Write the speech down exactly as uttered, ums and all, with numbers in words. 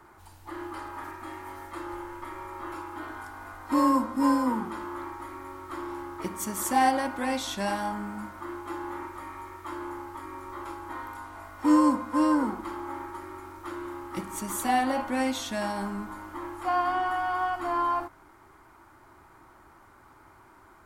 Hoo hoo, it's a celebration. Hoo hoo, it's a celebration.